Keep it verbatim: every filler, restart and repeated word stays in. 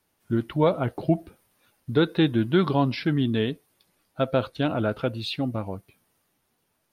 Le toit à croupe, doté de deux grandes cheminées, appartient à la tradition baroque.